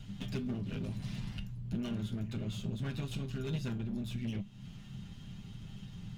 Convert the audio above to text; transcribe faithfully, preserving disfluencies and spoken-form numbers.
Te Bruno e non smetterò solo, smetterò solo credo lì sarebbe tipo un suicidio.